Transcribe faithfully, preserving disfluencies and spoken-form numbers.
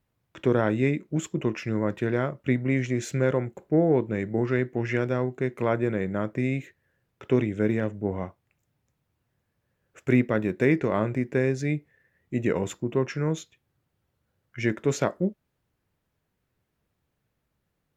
ktorá jej uskutočňovateľa priblíži smerom k pôvodnej Božej požiadavke kladenej na tých, ktorí veria v Boha. V prípade tejto antitézy ide o skutočnosť, že kto sa u